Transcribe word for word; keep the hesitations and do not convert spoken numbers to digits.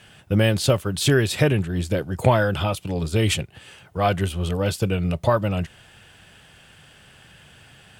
The man suffered serious head injuries that required hospitalization. Rogers was arrested in an apartment on